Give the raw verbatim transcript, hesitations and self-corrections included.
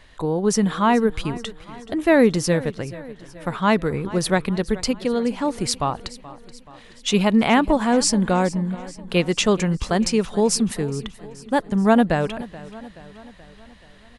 school was in high repute, and very deservedly, for Highbury was reckoned a particularly healthy spot. She had an ample house and garden, gave the children plenty of wholesome food, let them run about,